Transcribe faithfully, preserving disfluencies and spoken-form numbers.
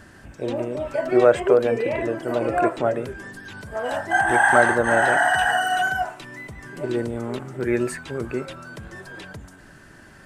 ಇಲ್ಲಿ your story ಅಂತ ಇಟ್ಟಿಲ್ಲ, ಇದ್ರ ಮೇಲೆ ಕ್ಲಿಕ್ ಮಾಡಿ. ಕ್ಲಿಕ್ ಮಾಡಿದ ಮೇಲೆ ಇಲ್ಲಿ ನೀವು ರೀಲ್ಸ್ಗೆ ಹೋಗಿ